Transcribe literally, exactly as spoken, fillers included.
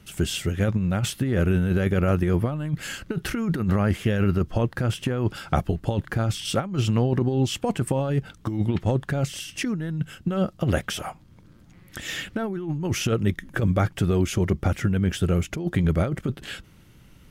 Visvergern nasty er in the radio vanning, na trud and reicher the podcast show, Apple Podcasts, Amazon Audible, Spotify, Google Podcasts, TuneIn, na Alexa. Now we'll most certainly come back to those sort of patronymics that I was talking about, but